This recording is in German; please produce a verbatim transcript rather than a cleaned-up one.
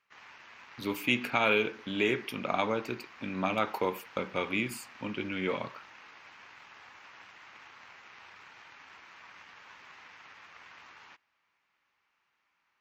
Sophie Calle lebt und arbeitet in Malakoff bei Paris und in New York.